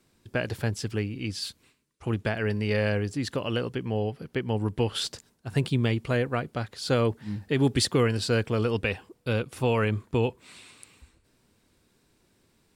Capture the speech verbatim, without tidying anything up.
He's better defensively. He's probably better in the air. He's got a little bit more, a bit more robust. I think he may play at right back, so mm. it would be squaring the circle a little bit uh, for him. But